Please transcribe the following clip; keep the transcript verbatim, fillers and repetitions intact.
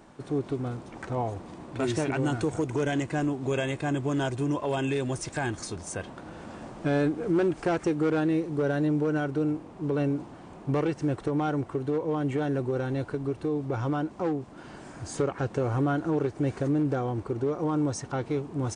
تۆتۆمەتەواو باشکار عەدنان تۆ خۆت گۆرانیەکان و گۆرانیەکانە بۆ ناردوون و ئەوان لێ مۆسیقایان خستوت سەر من کاتێک گۆرانی گۆرانیم بۆ ناردوون بڵێن بە ڕیتمێک تۆمارم کردو ئەوان جوان لە گۆرانیەکە گرتو و بە هەمان ئەو سرعەتەوە هەمان ئەو ڕیتمێک کە من داوام کردووە ئەوان مۆسیقاکەی